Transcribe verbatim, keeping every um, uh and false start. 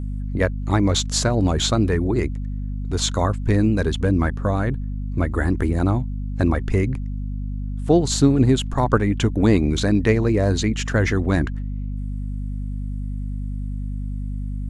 Yet I must sell my Sunday wig, the scarf pin that has been my pride, my grand piano, and my pig. Full soon his property took wings, and daily as each treasure went,